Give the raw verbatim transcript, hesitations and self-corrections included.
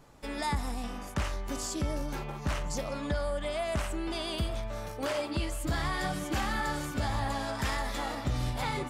Life, but you don't notice me when you smile, smile, smile, uh-huh, and